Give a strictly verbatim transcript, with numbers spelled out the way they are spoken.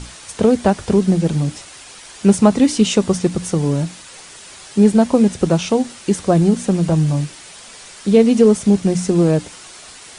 Строй так трудно вернуть. Насмотрюсь еще после поцелуя. Незнакомец подошел и склонился надо мной. Я видела смутный силуэт.